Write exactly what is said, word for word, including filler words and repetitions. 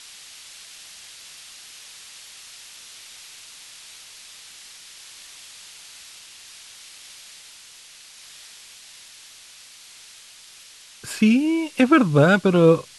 Sí, es verdad, pero